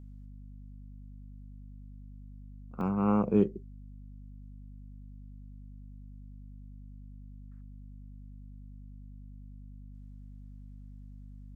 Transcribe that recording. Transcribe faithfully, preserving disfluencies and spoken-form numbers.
Ah, eh,